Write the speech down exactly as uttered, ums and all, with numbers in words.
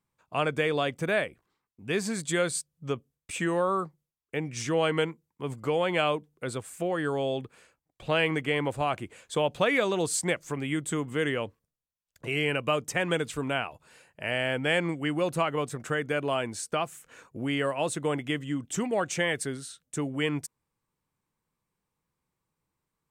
on a day like today. This is just the pure enjoyment of going out as a four-year-old playing the game of hockey. So I'll play you a little snip from the YouTube video in about ten minutes from now. And then we will talk about some trade deadline stuff. We are also going to give you two more chances to win